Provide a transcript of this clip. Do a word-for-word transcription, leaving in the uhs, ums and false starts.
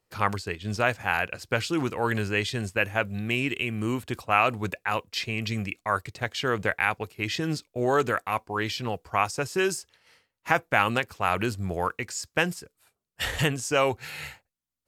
conversations I've had, especially with organizations that have made a move to cloud without changing the architecture of their applications or their operational processes, have found that cloud is more expensive. And so